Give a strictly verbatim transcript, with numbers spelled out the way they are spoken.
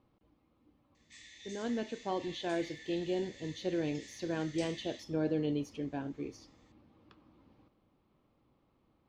The non-metropolitan shires of Gingin and Chittering surround Yanchep's northern and eastern boundaries.